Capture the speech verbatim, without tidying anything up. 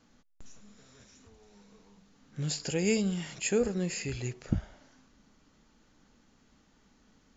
настроение черный филипп